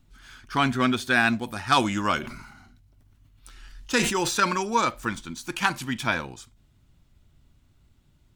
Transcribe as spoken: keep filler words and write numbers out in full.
trying to understand what the hell you wrote. Take your seminal work, for instance, The Canterbury Tales.